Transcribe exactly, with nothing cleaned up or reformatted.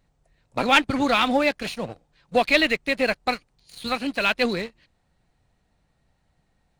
भगवान प्रभु राम हो या कृष्ण हो, वो अकेले दिखते थे रथ पर सुदर्शन चलाते हुए,